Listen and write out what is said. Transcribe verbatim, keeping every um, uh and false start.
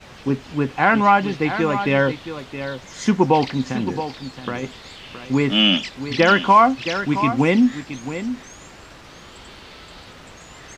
With with Aaron Rodgers, they feel like they're Super Bowl contenders, right? With mm. with Derek Carr, we could win. We could win.